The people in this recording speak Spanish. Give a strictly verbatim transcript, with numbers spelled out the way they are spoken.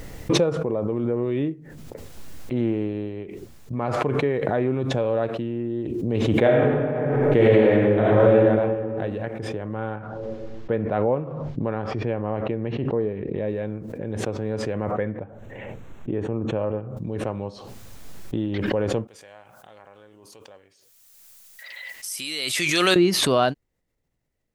luchas por la doble u doble u E y más porque hay un luchador aquí mexicano que acaba de llegar allá que se llama Pentagón. Bueno, así se llamaba aquí en México y, y allá en, en Estados Unidos se llama Penta. Y es un luchador muy famoso. Y por eso empecé a agarrarle el gusto otra vez. Sí, de hecho yo lo he visto antes.